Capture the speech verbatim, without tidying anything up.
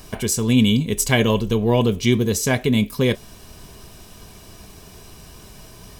Cellini. It's titled The World of Juba the Second and Cleopatra.